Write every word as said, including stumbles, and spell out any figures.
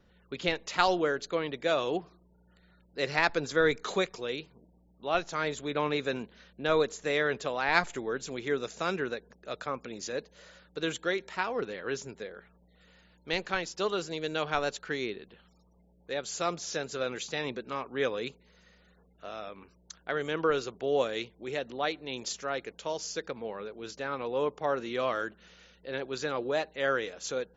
We can't tell where it's going to go. It happens very quickly. A lot of times we don't even know it's there until afterwards, and we hear the thunder that accompanies it. But there's great power there, isn't there? Mankind still doesn't even know how that's created. They have some sense of understanding, but not really. Um, I remember as a boy, we had lightning strike a tall sycamore that was down a lower part of the yard, and it was in a wet area. So it